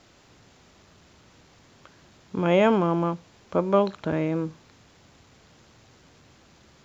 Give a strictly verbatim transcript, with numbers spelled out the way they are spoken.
моя мама поболтаем